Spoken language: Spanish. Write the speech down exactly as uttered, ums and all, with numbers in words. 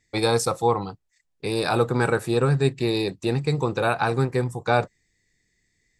vida de esa forma. Eh, a lo que me refiero es de que tienes que encontrar algo en que enfocarte.